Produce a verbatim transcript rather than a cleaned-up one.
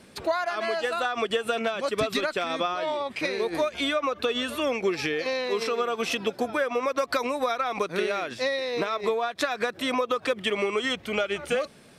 amugeza mugeza nta kibazo cyabaye kuko iyo moto yizunguje ushobora gushiduka uguye mu modoka nk'ubu harambote yaje ntabwo waca hagati y'imodoka ebyiri umuntu yitunaritse